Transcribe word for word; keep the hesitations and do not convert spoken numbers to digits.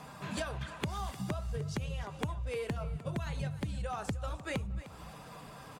Yo, pump up the jam, pump it up while your feet are stumping.